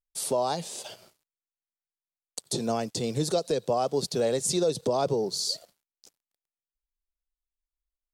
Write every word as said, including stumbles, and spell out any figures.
five to nineteen. Who's got their Bibles today? Let's see those Bibles.